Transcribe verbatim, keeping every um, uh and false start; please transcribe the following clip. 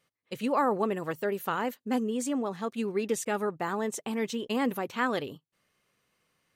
If you are a woman over thirty-five, magnesium will help you rediscover balance, energy, and vitality.